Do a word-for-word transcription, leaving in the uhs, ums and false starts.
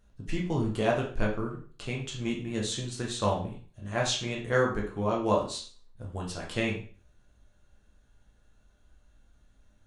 The people who gathered pepper came to meet me as soon as they saw me, and asked me in Arabic who I was, and whence I came.